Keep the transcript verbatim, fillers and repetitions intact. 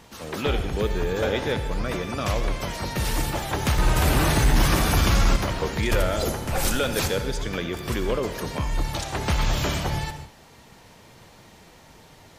உள்ள இருக்கும்போது ஹைஜாக் பண்ணா என்ன ஆகும்? அப்போ வீரா உள்ள அந்த டெரரிஸ்டுங்களை எப்படி ஓட விட்டுருப்பான்?